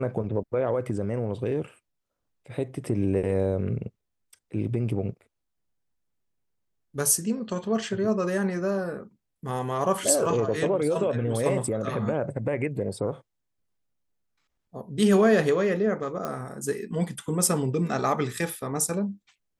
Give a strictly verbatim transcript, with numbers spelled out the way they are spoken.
انا كنت بضيع وقتي زمان وانا صغير في حته ال- البينج بونج. بس دي ما تعتبرش رياضة دي يعني ده. ما ما اعرفش لا هي صراحة ايه تعتبر رياضه المصنف من المصنف هواياتي، انا بتاعها. بحبها بحبها جدا الصراحه. آه، دي هواية هواية لعبة بقى، زي ممكن تكون مثلا من ضمن ألعاب الخفة مثلا.